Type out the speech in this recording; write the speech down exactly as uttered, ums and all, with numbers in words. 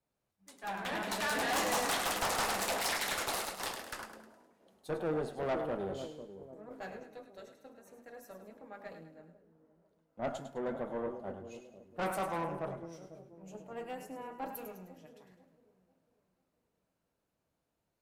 Co to jest wolontariusz? Wolontariusz to ktoś, kto bezinteresownie pomaga innym. Na czym polega wolontariusz? Praca wolontariuszy może polegać na bardzo różnych rzeczach.